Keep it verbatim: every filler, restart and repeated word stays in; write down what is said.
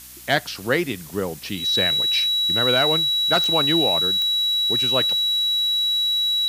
X-rated grilled cheese sandwich. You remember that one? That's the one you ordered, which is like